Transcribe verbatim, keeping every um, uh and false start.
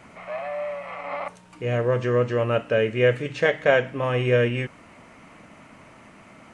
Yeah, roger, roger on that, Dave. Yeah, if you check out my uh, YouTube.